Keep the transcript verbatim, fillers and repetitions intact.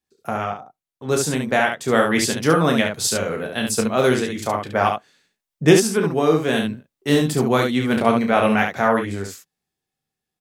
uh, listening back to our recent journaling episode and some others that you've talked about, this has been woven into what you've been talking about on Mac Power Users